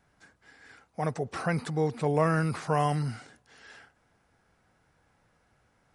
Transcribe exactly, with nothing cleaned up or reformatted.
wonderful principle to learn from